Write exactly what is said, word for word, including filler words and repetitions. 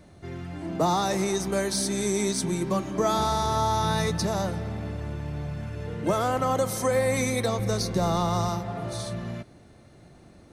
By his mercies we burn brighter. We're not afraid of the darkness.